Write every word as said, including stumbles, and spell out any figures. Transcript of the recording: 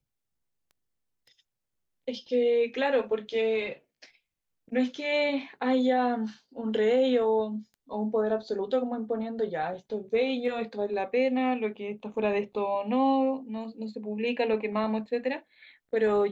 Es que, claro, porque no es que haya un rey o, o un poder absoluto como imponiendo ya, esto es bello, esto vale la pena, lo que está fuera de esto no, no, no se publica, lo quemamos, etcétera. Pero